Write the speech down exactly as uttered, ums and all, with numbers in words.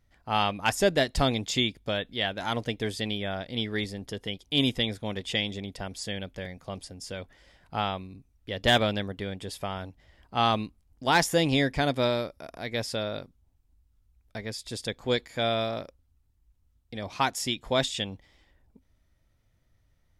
Um, I said that tongue-in-cheek, but yeah, I don't think there's any uh, any reason to think anything's going to change anytime soon up there in Clemson. So, um, yeah, Dabo and them are doing just fine. Um, last thing here, kind of a, I guess, a, I guess just a quick, uh, you know, hot seat question.